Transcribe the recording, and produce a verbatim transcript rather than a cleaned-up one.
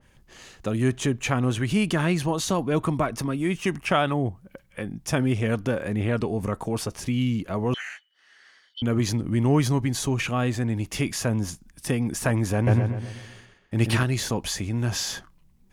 their YouTube channels. Well, hey guys, what's up? Welcome back to my YouTube channel. And Timmy heard it, and he heard it over a course of three hours. Now he's, we know he's not been socialising, and he takes things, things in, and he can't stop saying this.